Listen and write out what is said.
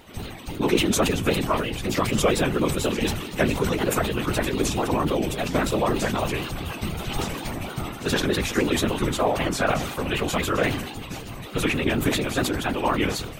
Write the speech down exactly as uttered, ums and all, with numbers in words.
Locations such as vacant properties, construction sites, and remote facilities can be quickly and effectively protected with smart alarm codes and advanced alarm technology. The system is extremely simple to install and set up from visual site surveying, positioning and fixing of sensors and alarm units,